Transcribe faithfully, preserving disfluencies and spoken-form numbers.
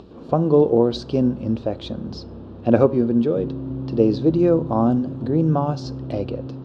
fungal or skin infections. And I hope you've enjoyed today's video on green moss agate.